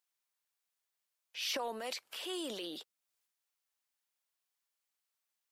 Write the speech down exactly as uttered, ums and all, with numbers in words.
Siomer Ceili.